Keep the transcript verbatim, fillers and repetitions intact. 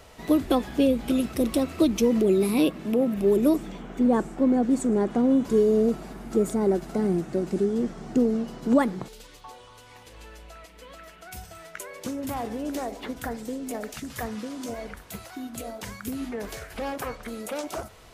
आपको टॉक पे क्लिक करके आपको जो बोलना है वो बोलो। फिर आपको मैं अभी सुनाता हूँ कि कैसा लगता है। तो three to one. Dinner, dinner, chicken dinner, chicken dinner, dinner, dinner,